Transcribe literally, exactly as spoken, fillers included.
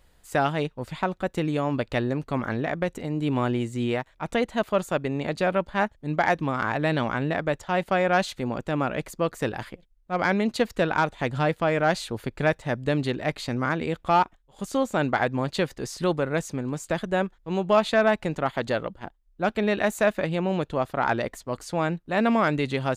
ساهي، وفي حلقة اليوم بكلمكم عن لعبة اندي ماليزية اعطيتها فرصة باني اجربها من بعد ما اعلنوا عن لعبة هاي فاي رش في مؤتمر اكس بوكس الاخير. طبعا من شفت العرض حق هاي فاي رش وفكرتها بدمج الاكشن مع الايقاع، خصوصا بعد ما شفت اسلوب الرسم المستخدم، ومباشرة كنت راح اجربها، لكن للأسف هي مو متوفرة على اكس بوكس ون لأنه ما عندي جهاز